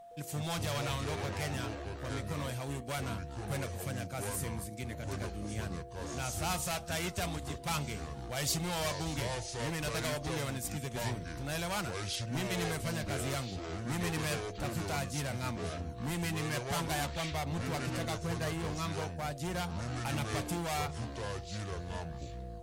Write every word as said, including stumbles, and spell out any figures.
elfu moja wanaondoka Kenya kwa mikono ya huyu bwana kwenda kufanya kazi sehemu zingine katika duniani. Na sasa Taita mjipange, waheshimiwa wabunge. Mimi nataka wabunge wanisikize vizuri. Tunaelewana? Mimi nimefanya kazi yangu. Mimi nimetafuta ajira ng'ambo. Mimi nimepanga ya kwamba mtu akitaka kwenda hiyo ng'ambo kwa ajira anapatiwa